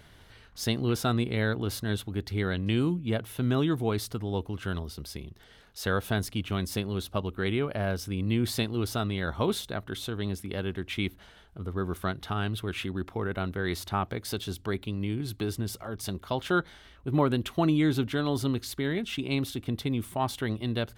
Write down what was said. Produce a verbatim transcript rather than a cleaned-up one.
Saint Louis on the Air listeners will get to hear a new yet familiar voice to the local journalism scene. Sarah Fenske joined Saint Louis Public Radio as the new Saint Louis on the Air host after serving as the editor-chief of the Riverfront Times, where she reported on various topics such as breaking news, business, arts, and culture. With more than twenty years of journalism experience, she aims to continue fostering in-depth